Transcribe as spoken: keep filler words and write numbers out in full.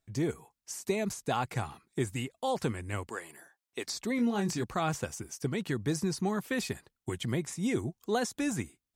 do. Stamps dot com is the ultimate no-brainer. It streamlines your processes to make your business more efficient, which makes you less busy.